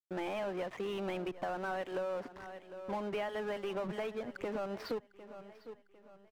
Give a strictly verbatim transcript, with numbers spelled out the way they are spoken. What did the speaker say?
torneos y así, me invitaban a ver los mundiales de League of Legends, que son súper